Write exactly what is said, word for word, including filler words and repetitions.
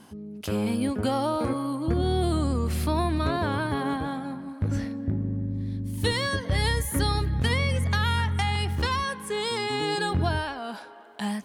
Can you go for miles? Feeling some things I ain't felt in a while. I